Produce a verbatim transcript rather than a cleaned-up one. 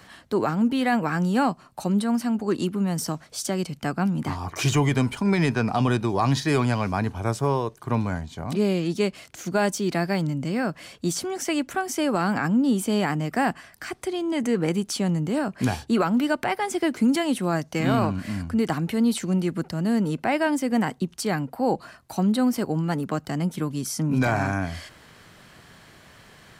또 왕비랑 왕이요 검정상복을 입으면서 시작이 됐다고 합니다. 아, 귀족이든 평민이든 아무래도 왕실의 영향을 많이 받아서 그런 모양이죠. 예, 이게 두 가지 일화가 있는데요. 이 십육 세기 프랑스의 왕 앙리 이 세의 아내가 카트린 드 메디치였는데요. 네. 이 왕비가 빨간색을 굉장히 좋아했대요. 음, 음. 근데 남편이 죽은 뒤부터는 이 빨간색은 입지 않고 검정색 옷만 입었다는 기록이 있습니다. 네.